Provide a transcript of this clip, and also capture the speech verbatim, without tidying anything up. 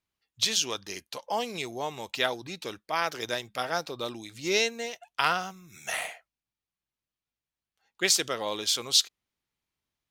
Gesù ha detto: ogni uomo che ha udito il Padre ed ha imparato da lui viene a me. Queste parole sono scritte